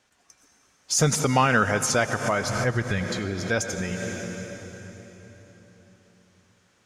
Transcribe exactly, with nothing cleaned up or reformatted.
Since the miner had sacrificed everything to his destiny,